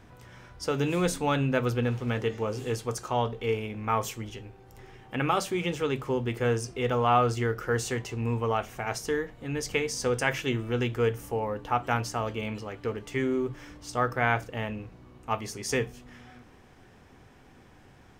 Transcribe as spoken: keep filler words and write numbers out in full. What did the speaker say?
So the newest one that was been implemented was is what's called a mouse region. And a mouse region is really cool because it allows your cursor to move a lot faster in this case. So it's actually really good for top-down style games like Dota two, StarCraft, and obviously Civ.